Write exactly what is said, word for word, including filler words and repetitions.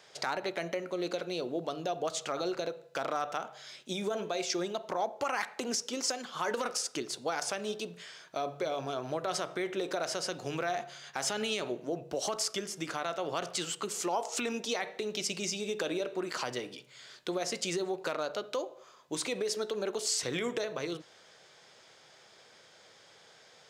Star के content को लेकर नहीं है, वो बंदा बहुत स्ट्रगल कर कर रहा था even by showing a proper acting skills and hard work skills. वो ऐसा नहीं कि आ, मोटा सा पेट लेकर ऐसा सा घूम रहा है, ऐसा नहीं है। वो वो बहुत स्किल्स दिखा रहा था, वो हर चीज़, उसकी फ्लॉप फिल्म की एक्टिंग किसी किसी की करियर पूरी खा जाएगी, तो वैसे चीज़ें वो कर रहा था। तो उसके बेस में तो मेरे को सैल्यूट है भाई।